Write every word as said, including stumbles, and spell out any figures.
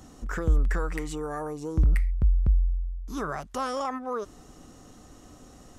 Cream cookies you always eat. You a damn witch.